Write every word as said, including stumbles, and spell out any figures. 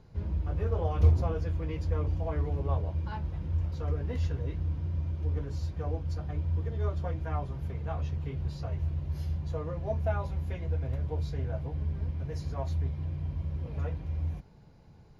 and the other line will tell us if we need to go higher or lower. Okay. So initially, we're going to go up to eight. We're going to go up to eight thousand feet. That should keep us safe. So we're at one thousand feet at the minute above sea level, mm-hmm. and this is our speed. Okay.